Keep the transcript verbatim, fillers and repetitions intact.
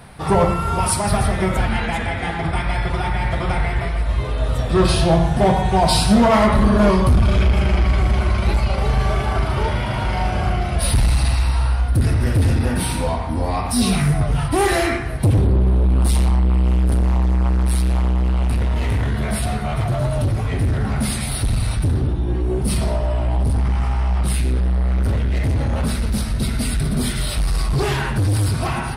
Mas, mas, mas, Kesempat suara.